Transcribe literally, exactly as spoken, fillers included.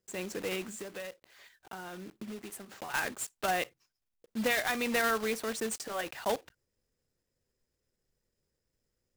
things, or they exhibit um, maybe some flags. But there, I mean, there are resources to like help